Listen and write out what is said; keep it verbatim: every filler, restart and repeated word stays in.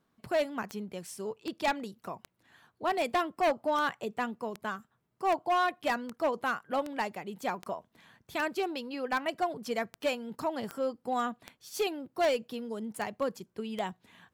配方嘛真特殊，一减二顾，阮会当顾肝，会当顾胆，顾肝兼顾胆，拢来甲你照顾。听众朋友，人咧讲有一粒健康的好肝，胜过金银财宝一堆啦。